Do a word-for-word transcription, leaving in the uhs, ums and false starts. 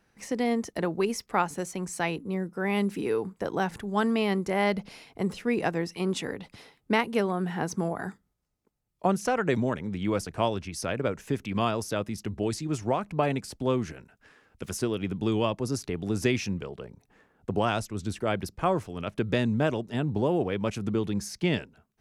accident at a waste processing site near Grandview that left one man dead and three others injured. Matt Gillum has more. On Saturday morning, the U S Ecology site about fifty miles southeast of Boise was rocked by an explosion. The facility that blew up was a stabilization building. The blast was described as powerful enough to bend metal and blow away much of the building's skin.